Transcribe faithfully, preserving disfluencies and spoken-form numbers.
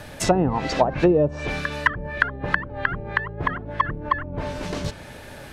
sounds like this.